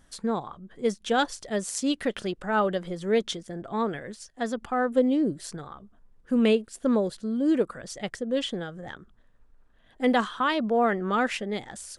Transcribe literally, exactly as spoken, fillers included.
snob is just as secretly proud of his riches and honours as a parvenu snob, who makes the most ludicrous exhibition of them. And a high-born marchioness